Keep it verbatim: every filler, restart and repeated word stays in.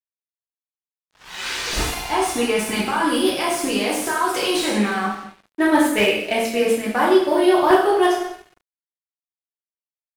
SBS Nepali SBS south एशियनमा नमस्ते। SBS Nepali को यो अर्को